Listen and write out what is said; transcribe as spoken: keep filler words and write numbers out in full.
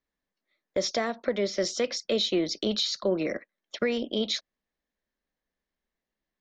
The staff produces six issues each school year, three each